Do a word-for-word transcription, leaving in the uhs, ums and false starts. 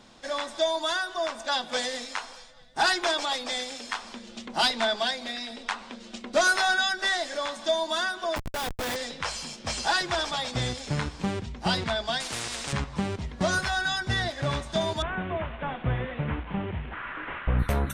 Nos tomamos café, ay mamá Inés, ay mamá Inés. Todos los negros tomamos café, ay mamá Inés, ay mamá Inés.